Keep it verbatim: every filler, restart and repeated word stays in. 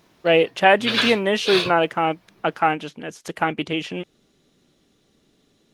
right? ChatGPT initially is not a comp a consciousness; it's a computation.